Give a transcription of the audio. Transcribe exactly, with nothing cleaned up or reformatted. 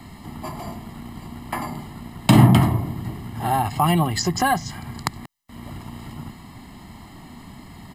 Ah, finally, success!